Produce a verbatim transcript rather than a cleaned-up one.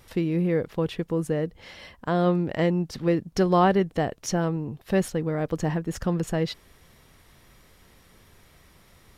for you here at four Triple Z. Um, and we're delighted that, um, firstly, we're able to have this conversation.